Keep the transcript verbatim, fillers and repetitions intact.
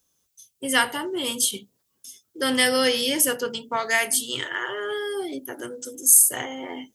Exatamente. Dona Heloísa, toda empolgadinha. Ai, tá dando tudo certo.